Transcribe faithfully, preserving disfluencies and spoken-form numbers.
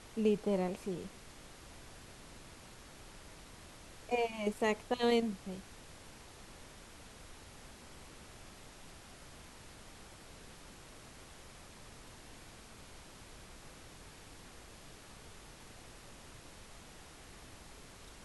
Literal, sí. Exactamente.